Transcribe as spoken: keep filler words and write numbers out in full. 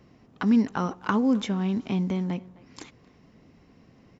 I mean uh, I will join and then like